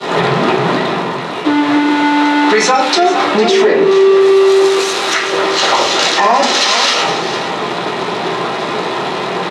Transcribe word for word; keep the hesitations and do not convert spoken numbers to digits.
Risotto with shrimp. Add